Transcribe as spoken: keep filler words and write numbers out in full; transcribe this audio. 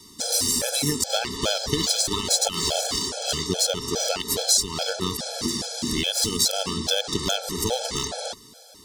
Yes, so it's on deck to bat for Volkman.